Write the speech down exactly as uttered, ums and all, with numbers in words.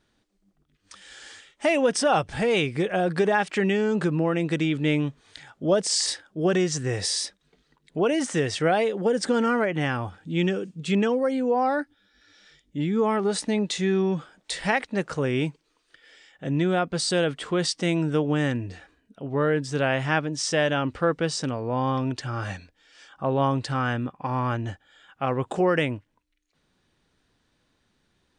Hey, what's up? Hey, good, uh, good afternoon, good morning, good evening. What's, what is this? What is this, right? What is going on right now? You know, do you know where you are? You are listening to, technically, a new episode of Twisting the Wind. Words that I haven't said on purpose in a long time. A long time on uh, recording.